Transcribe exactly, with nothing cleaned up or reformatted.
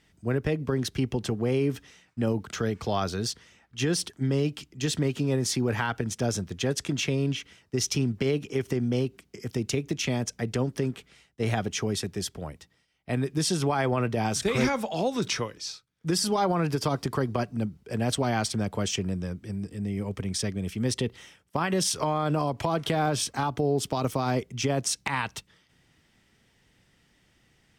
Winnipeg brings people to waive no trade clauses. Just make just making it and see what happens doesn't. The Jets can change this team big if they make if they take the chance. I don't think they have a choice at this point. And this is why I wanted to ask. They Craig, have all the choice. This is why I wanted to talk to Craig Button, and that's why I asked him that question in the in in the opening segment. If you missed it, find us on our podcast, Apple, Spotify, Jets at